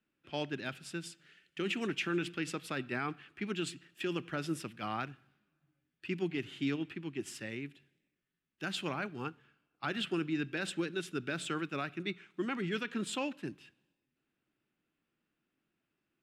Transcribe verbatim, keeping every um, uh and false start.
Paul did Ephesus? Don't you want to turn this place upside down? People just feel the presence of God. People get healed. People get saved. That's what I want. I just want to be the best witness, the best servant that I can be. Remember, you're the consultant.